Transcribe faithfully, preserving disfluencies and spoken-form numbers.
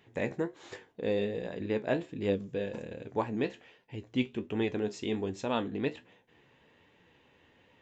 بتاعتنا آه اللي هي بألف، اللي هي بواحد متر، هيديك تلتمية تمانية وتسعين فاصلة سبعة مليمتر.